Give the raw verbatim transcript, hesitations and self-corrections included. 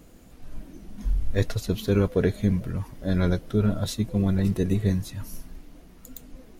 Esto se observa por ejemplo en la lectura así como en la inteligencia.